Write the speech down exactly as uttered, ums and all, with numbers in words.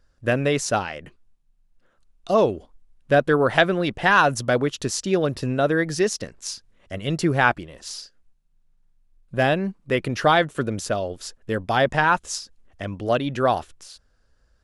Then they sighed. Oh, that there were heavenly paths by which to steal into another existence, and into happiness. Then they contrived for themselves their bypaths and bloody draughts.